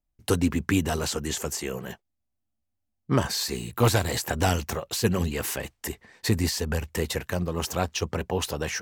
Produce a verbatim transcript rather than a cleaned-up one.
di pipì dalla soddisfazione. «Ma sì, cosa resta d'altro se non gli affetti?» si disse Bertè cercando lo straccio preposto ad asciugare